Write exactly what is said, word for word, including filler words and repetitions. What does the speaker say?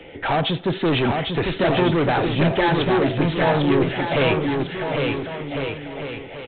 a conscious decision conscious to step over that weak-ass voice and tell you, hey, hey, hey, hey.